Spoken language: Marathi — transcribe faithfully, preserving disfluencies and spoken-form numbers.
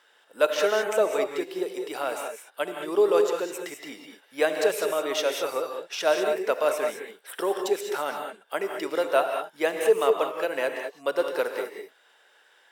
लक्षणांचा वैद्यकीय इतिहास आणि न्यूरोलॉजिकल स्थिती यांच्या समावेशासह शारीरिक तपासणी, स्ट्रोकचे स्थान आणि तीव्रता यांचे मापन करण्यात मदत करते.